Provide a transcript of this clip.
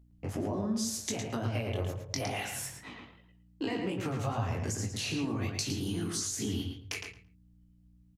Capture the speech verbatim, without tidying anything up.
if one step ahead of death. Let me provide the security you seek.